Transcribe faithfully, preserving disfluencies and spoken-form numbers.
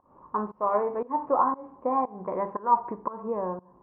I'm sorry, but you have to understand that there's a lot of people here.